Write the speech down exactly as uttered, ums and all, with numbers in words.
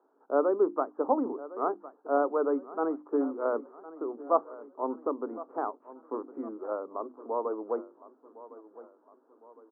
Uh, they moved back to Hollywood, right, uh, where they managed to uh, sort of bust on somebody's couch for a few uh, months while they were waiting.